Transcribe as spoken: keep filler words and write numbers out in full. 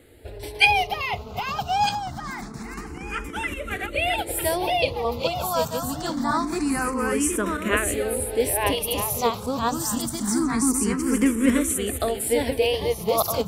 So, it will make some carrots. This tasty snack will boost its tourism for the rest of the day.